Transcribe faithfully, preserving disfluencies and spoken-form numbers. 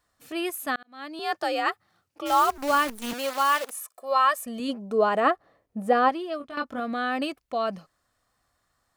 Fridge सामान्यतया club वा जिम्मेवार स्क्वास लिगद्वारा जारी एउटा प्रमाणित पद हो।